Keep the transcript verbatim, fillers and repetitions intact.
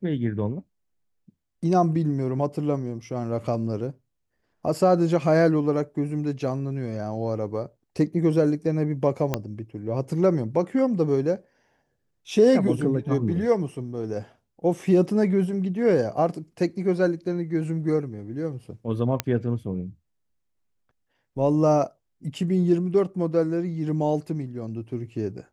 beygirdi onlar? İnan bilmiyorum, hatırlamıyorum şu an rakamları. Ha, sadece hayal olarak gözümde canlanıyor yani o araba. Teknik özelliklerine bir bakamadım bir türlü. Hatırlamıyorum. Bakıyorum da böyle şeye Ya gözüm bakılı gidiyor kalmıyor. biliyor musun böyle? O fiyatına gözüm gidiyor ya, artık teknik özelliklerini gözüm görmüyor biliyor musun? O zaman fiyatını sorayım. Valla iki bin yirmi dört modelleri yirmi altı milyondu Türkiye'de.